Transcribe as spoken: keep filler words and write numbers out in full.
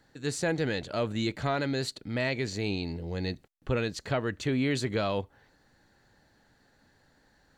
the sentiment of The Economist magazine when it put on its cover two years ago.